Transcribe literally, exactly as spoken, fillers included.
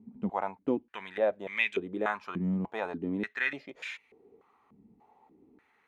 quarantotto miliardi e mezzo di bilancio dell'Unione Europea del duemilatredici,